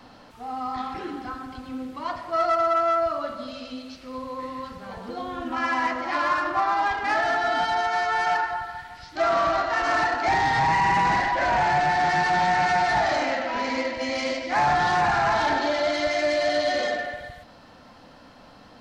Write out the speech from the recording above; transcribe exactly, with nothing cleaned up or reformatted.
Там к нему подходит, что задумать Амора, что-то где-то припечатает.